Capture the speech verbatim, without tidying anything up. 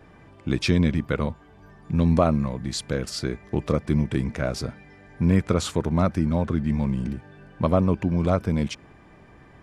Le ceneri, però, non vanno disperse o trattenute in casa, né trasformate in orridi monili, ma vanno tumulate nel cielo.